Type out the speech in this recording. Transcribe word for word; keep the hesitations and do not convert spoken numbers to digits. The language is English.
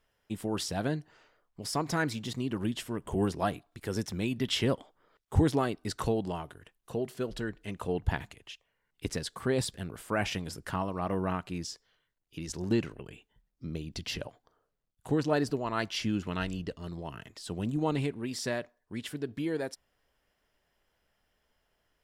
twenty-four seven? Well, sometimes you just need to reach for a Coors Light because it's made to chill. Coors Light is cold lagered, cold filtered, and cold packaged. It's as crisp and refreshing as the Colorado Rockies. It is literally made to chill. Coors Light is the one I choose when I need to unwind. So when you want to hit reset, reach for the beer that's